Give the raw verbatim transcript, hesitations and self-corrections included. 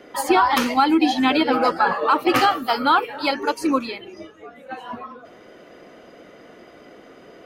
Erupció anual originària d'Europa, Àfrica del Nord i el Pròxim Orient.